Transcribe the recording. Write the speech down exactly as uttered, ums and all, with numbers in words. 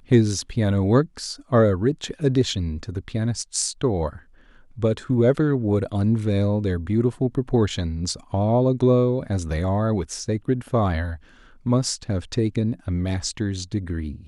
His piano works are a rich addition to the pianist's store, but whoever would unveil their beautiful proportions, all aglow as they are with sacred fire, must have taken a master's degree.